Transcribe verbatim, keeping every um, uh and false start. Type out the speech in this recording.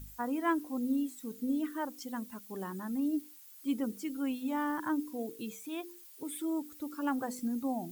आरि रांख'नि सुतनि हार थिरांथाखौ लानानै दिदोमथि गैयैआ आंखौ एसे उसु खुथु खालामगासिनो दं।